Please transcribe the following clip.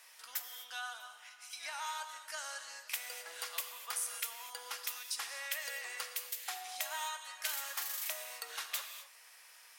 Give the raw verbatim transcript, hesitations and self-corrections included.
याद करके अब बस रो तुझे याद करके अब